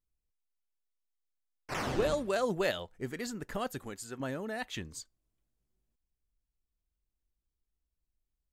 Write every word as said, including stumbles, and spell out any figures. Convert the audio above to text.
Well, well, well, if it isn't the consequences of my own actions.